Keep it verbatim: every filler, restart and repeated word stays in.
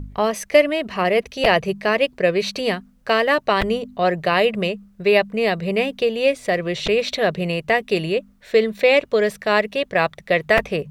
Oscar में भारत की आधिकारिक प्रविष्टियाँ काला पानी और गाइड में वे अपने अभिनय के लिए सर्वश्रेष्ठ अभिनेता के लिए फिल्मफेयर पुरस्कार के प्राप्तकर्ता थे।